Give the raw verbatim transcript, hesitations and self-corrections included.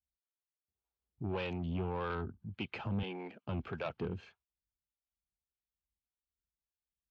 when you're becoming unproductive,